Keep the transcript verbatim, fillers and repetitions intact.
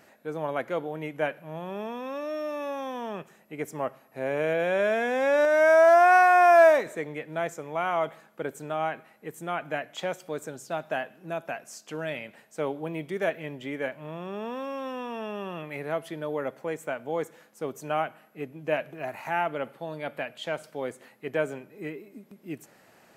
It doesn't want to let go, but when you that, mm, it gets more, hey, so it can get nice and loud, but it's not, it's not that chest voice, and it's not that, not that strain. So when you do that in G, that, mm, it helps you know where to place that voice, so it's not, it, that, that habit of pulling up that chest voice, it doesn't, it, it's,